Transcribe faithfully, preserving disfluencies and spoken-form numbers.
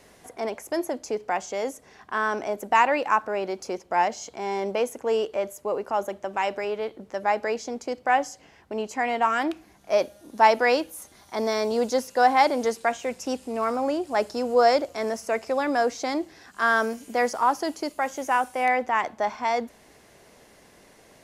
Inexpensive toothbrushes. Um, it's a battery-operated toothbrush, and basically it's what we call like the vibrated, the vibration toothbrush. When you turn it on, it vibrates, and then you would just go ahead and just brush your teeth normally like you would in the circular motion. Um, there's also toothbrushes out there that the head